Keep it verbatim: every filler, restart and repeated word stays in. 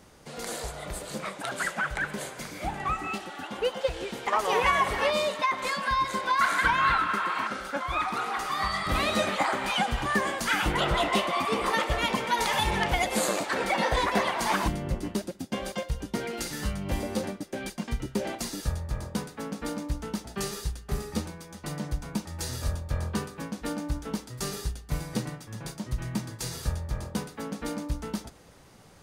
Tá filmando